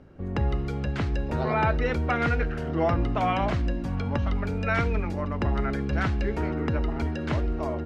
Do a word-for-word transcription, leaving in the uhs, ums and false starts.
Pelatih panganan gontol, mosok menang nang kono panganan daging ning Indonesia panganan gontol.